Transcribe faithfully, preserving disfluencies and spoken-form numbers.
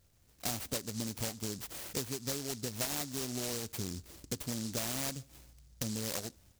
aspect of many cult groups is that they will divide your loyalty between God and their